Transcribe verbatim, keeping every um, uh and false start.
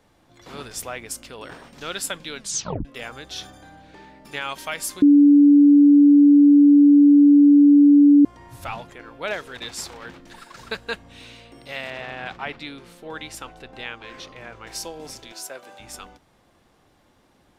Oh, this lag is killer. Notice I'm doing some damage. Now, if I switch Falcon or whatever it is sword, and I do forty something damage, and my souls do seventy something.